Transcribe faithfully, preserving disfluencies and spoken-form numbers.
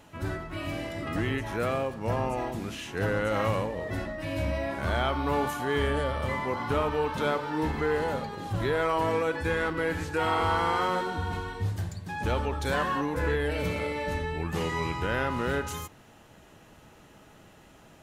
Reach up on the shelf. Have no fear, but double tap root beer. Get all the damage done. Double tap root beer will double the damage.